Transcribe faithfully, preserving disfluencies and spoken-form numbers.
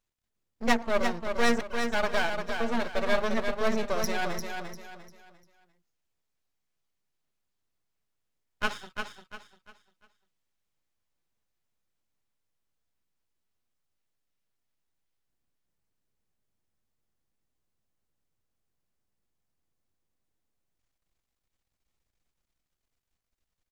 De acuerdo, puedes, puedes cargar, puedes dejar cargar de ese tipo de situaciones. Ajá, ajá, ajá.